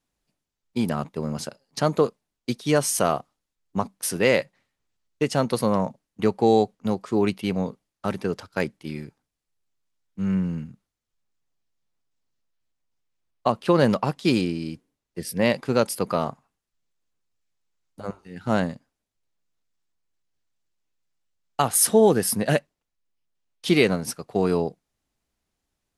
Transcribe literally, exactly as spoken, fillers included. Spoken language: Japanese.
いいなって思いました。ちゃんと行きやすさマックスで、で、ちゃんとその旅行のクオリティもある程度高いっていう。うん。あ、去年の秋ですね。くがつとか。なんで、はい。あ、そうですね。え、綺麗なんですか、紅葉。